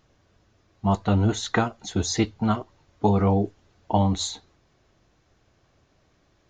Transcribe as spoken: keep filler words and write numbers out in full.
Matanuska-Susitna Borough owns